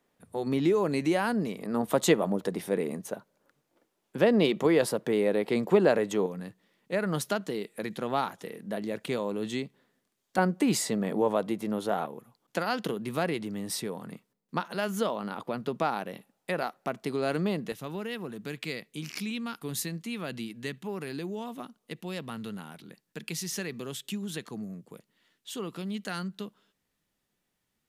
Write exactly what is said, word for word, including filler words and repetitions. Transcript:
o milioni di anni non faceva molta differenza. Venni poi a sapere che in quella regione erano state ritrovate dagli archeologi tantissime uova di dinosauro, tra l'altro di varie dimensioni. Ma la zona, a quanto pare, era particolarmente favorevole perché il clima consentiva di deporre le uova e poi abbandonarle, perché si sarebbero schiuse comunque, solo che ogni tanto